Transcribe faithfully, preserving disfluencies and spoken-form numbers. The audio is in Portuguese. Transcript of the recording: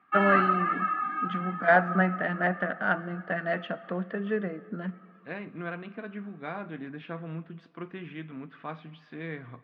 estão aí divulgados na internet, na internet à torta e direito, né? É, não era nem que era divulgado, eles deixavam muito desprotegido, muito fácil de ser